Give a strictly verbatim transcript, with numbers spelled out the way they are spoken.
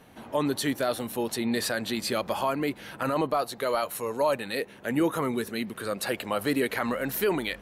on the two thousand fourteen Nissan G T R behind me, and I'm about to go out for a ride in it, and you're coming with me because I'm taking my video camera and filming it.